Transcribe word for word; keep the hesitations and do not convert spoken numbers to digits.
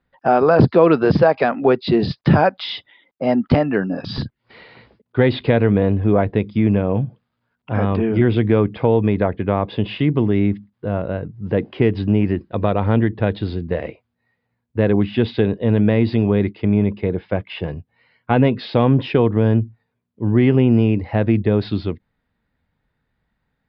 Uh, let's go to the second, which is touch and tenderness. Grace Ketterman, who I think you know, um, years ago told me, Doctor Dobson, she believed uh, that kids needed about one hundred touches a day, that it was just an, an amazing way to communicate affection. I think some children really need heavy doses of